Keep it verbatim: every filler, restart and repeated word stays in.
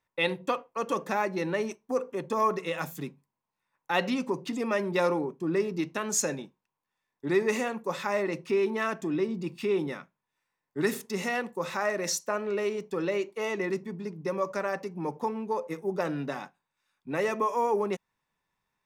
en toɗɗoto kaaje nayi ɓurɗe towde e Afrique. Adi ko Kilimanjaro to leydi Tanzania, rewi hen ko hayre Kenya to leydi Kenya, refti hen ko hayre Stanley to leyɗele République démocratique mo Congo e Uganda. Nayaɓo o woni